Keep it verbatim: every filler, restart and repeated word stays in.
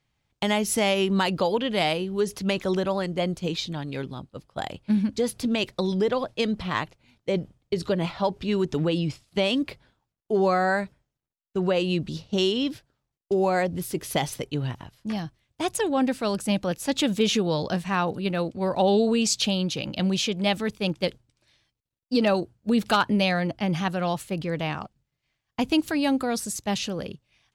And I say, my goal today was to make a little indentation on your lump of clay, mm-hmm. just to make a little impact that is going to help you with the way you think or the way you behave or the success that you have. Yeah. That's a wonderful example. It's such a visual of how, you know, we're always changing, and we should never think that, you know, we've gotten there and, and have it all figured out. I think for young girls especially,